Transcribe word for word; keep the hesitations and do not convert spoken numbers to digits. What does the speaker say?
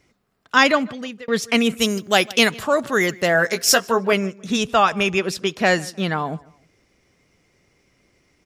I don't believe there was anything, like, inappropriate there, except for when he thought maybe it was because, you know,